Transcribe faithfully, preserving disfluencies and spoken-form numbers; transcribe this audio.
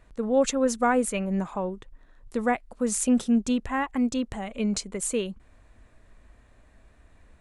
The water was rising in the hold. The wreck was sinking deeper and deeper into the sea.